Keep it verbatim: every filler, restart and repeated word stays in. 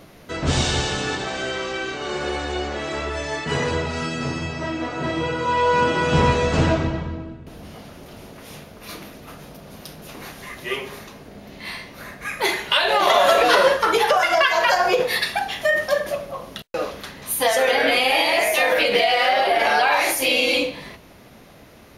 Sir Rene, Sir Fidel, and Darcy.